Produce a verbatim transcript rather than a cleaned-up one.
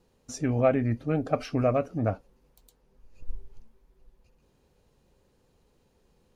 Hazi ugari dituen kapsula bat da.